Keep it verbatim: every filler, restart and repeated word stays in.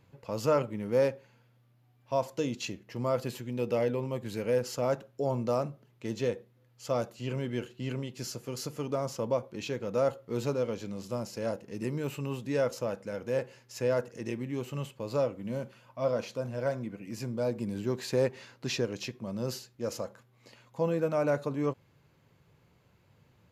pazar günü ve hafta içi cumartesi günde dahil olmak üzere saat ondan gece saat yirmi bir yirmi iki sıfır sıfırdan sabah beşe kadar özel aracınızdan seyahat edemiyorsunuz. Diğer saatlerde seyahat edebiliyorsunuz. Pazar günü araçtan herhangi bir izin belgeniz yok ise dışarı çıkmanız yasak. Konuyla alakalı yorum